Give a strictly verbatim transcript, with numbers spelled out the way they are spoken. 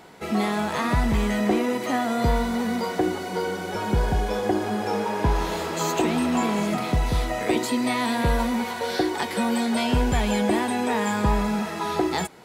Now I need a miracle. Stranded, reaching out. I call your name, but you're not around.